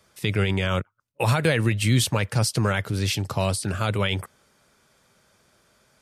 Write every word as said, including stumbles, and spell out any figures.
figuring out, well, how do I reduce my customer acquisition cost and how do I increase